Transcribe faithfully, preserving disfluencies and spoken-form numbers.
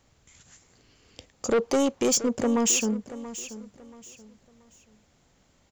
крутые песни про машин